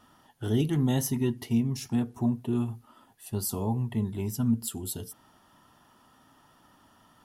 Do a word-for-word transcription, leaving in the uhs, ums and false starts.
Regelmäßige Themenschwerpunkte versorgen den Leser mit Zusätzen.